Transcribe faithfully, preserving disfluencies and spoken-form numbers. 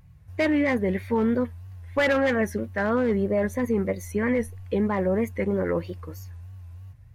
Pérdidas del fondo fueron el resultado de diversas inversiones en valores tecnológicos.